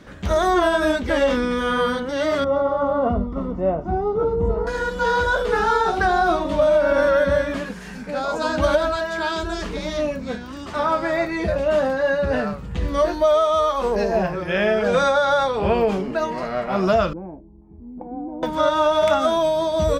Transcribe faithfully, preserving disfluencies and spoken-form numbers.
I love it.